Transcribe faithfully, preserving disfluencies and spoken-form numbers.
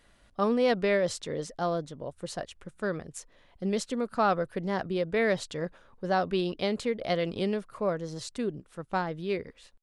Only a barrister is eligible for such preferments, and Mister Micawber could not be a barrister without being entered at an Inn of Court as a student for five years.